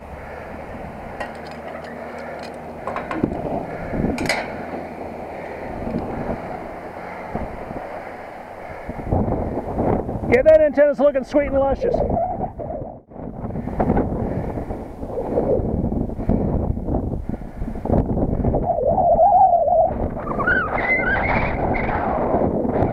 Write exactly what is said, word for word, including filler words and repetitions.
Yeah, that antenna's looking sweet and luscious.